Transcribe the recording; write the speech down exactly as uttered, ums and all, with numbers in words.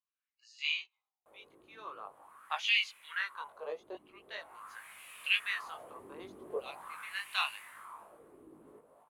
Zi bitchiola. Așa îi spune când crește într-o temniță. Trebuie să zdrobești cu lacrimile tale.